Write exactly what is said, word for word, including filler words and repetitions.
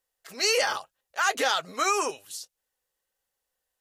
me out. I got moves.